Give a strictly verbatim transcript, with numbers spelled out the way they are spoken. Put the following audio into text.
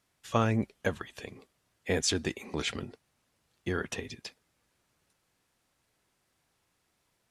"Defying everything," answered the Englishman, irritated.